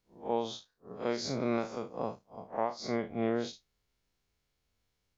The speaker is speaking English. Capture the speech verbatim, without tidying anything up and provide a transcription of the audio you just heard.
rules replaces the method of approximate nearest